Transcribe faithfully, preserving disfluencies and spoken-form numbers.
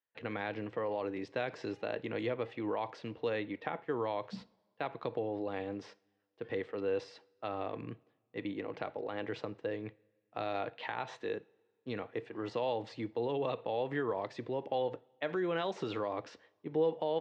can imagine for a lot of these decks is that, you know, you have a few rocks in play, you tap your rocks, tap a couple of lands to pay for this, um, maybe, you know, tap a land or something, uh, cast it, you know, if it resolves, you blow up all of your rocks, you blow up all of everyone else's rocks, you blow up all